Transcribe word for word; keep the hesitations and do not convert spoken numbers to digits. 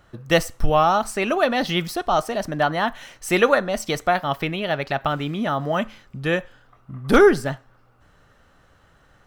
d'espoir. C'est l'O M S, j'ai vu ça passer la semaine dernière. C'est l'O M S qui espère en finir avec la pandémie en moins de deux ans.